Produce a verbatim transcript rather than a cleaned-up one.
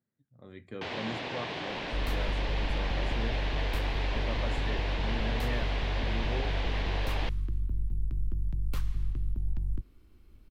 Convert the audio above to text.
avec euh, plein d'espoir tu vois, parce que là, je crois que ça va passer. C'est pas passé de la manière, de nouveau.